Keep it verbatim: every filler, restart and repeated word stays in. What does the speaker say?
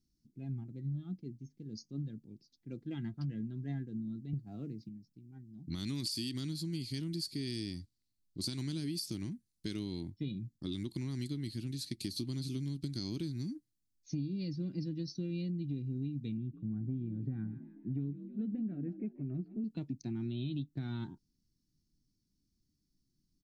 La de Marvel nueva que es que los Thunderbolts. Creo que le van a cambiar el nombre a los nuevos Vengadores, si no estoy mal, ¿no? Mano, sí, mano, eso me dijeron, es que... O sea, no me la he visto, ¿no? Pero sí. Hablando con unos amigos me dijeron, es que, que estos van a ser los nuevos Vengadores, ¿no? Sí, eso, eso yo estoy viendo y yo dije, uy, vení, ¿cómo así? O sea, yo los Vengadores que conozco, Capitán América...